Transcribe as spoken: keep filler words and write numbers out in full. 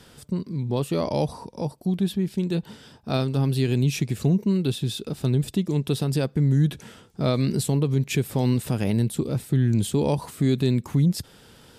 was ja auch, auch gut ist, wie ich finde. Ähm, da haben sie ihre Nische gefunden, das ist vernünftig und da sind sie auch bemüht, ähm, Sonderwünsche von Vereinen zu erfüllen. So auch für den Queen's